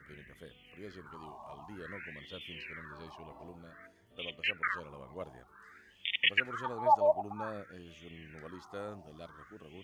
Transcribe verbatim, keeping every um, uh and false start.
primer cafè. Però hi ha gent que diu, el dia no ha començat fins que no em llegeixo la columna de Baltasar Porcel a La Vanguardia. Baltasar Porcel, a més de la columna, és un novel·lista de llarg recorregut,